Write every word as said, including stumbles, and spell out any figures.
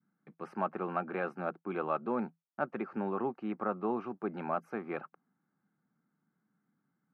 И посмотрел на грязную от пыли ладонь, отряхнул руки и продолжил подниматься вверх.